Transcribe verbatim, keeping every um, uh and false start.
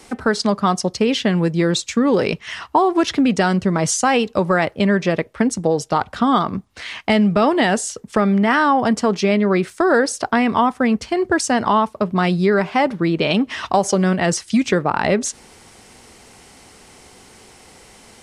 a personal consultation with yours truly, all of which can be done through my site over at energetic principles dot com. And bonus, from now until January first, I am offering ten percent off of my year ahead reading, also known as Future Vibes.